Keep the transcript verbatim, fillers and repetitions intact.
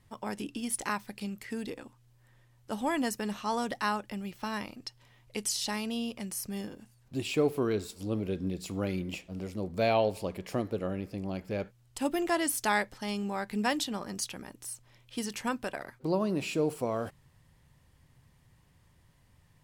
or the East African kudu. The horn has been hollowed out and refined. It's shiny and smooth. The shofar is limited in its range, and there's no valves like a trumpet or anything like that. Tobin got his start playing more conventional instruments. He's a trumpeter. Blowing the shofar